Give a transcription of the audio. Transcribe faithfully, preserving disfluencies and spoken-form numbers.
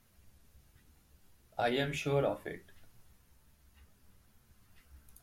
I am sure of it.